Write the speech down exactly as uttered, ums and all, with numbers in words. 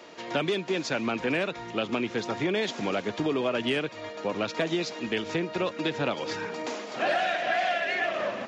También piensan mantener las manifestaciones como la que tuvo lugar ayer por las calles del centro de Zaragoza.